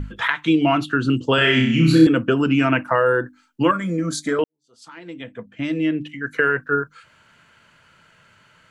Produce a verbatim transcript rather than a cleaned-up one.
packing monsters in play, using an ability on a card, learning new skills, assigning a companion to your character.